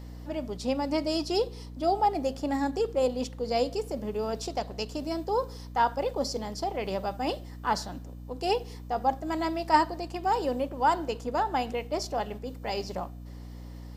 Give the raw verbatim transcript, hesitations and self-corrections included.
बुझे जो मैंने देखी ना प्लेलिस्ट को जाइए से वीडियो अच्छी देखी दिंतु तापर क्वेश्चन आंसर रेडी होगापी आसतु। ओके तो बर्तमान आम क्या देखा यूनिट वन देखा my greatest Olympic prize row.